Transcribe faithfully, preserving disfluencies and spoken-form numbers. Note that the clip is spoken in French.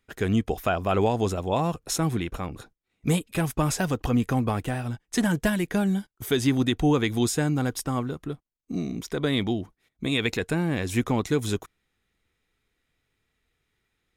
reconnu pour faire valoir vos avoirs sans vous les prendre. Mais quand vous pensez à votre premier compte bancaire, tu sais, dans le temps à l'école, là, vous faisiez vos dépôts avec vos scènes dans la petite enveloppe. Là. Hum, c'était bien beau. Mais avec le temps, ce vieux compte-là vous a coûté